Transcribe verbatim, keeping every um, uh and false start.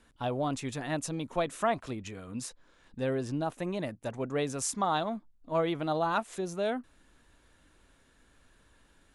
I want you to answer me quite frankly, Jones. There is nothing in it that would raise a smile, or even a laugh, is there?